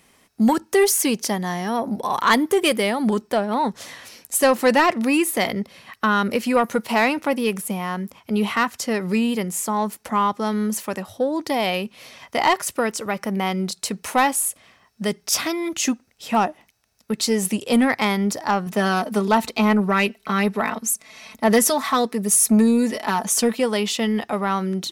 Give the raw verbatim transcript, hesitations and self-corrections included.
못 뜰 수 있잖아요. 안 뜨게 돼요. 못 떠요. So for that reason, um, if you are preparing for the exam and you have to read and solve problems for the whole day, the experts recommend to press the 찬죽혈, which is the inner end of the, the left and right eyebrows. Now, this will help with the smooth uh, circulation around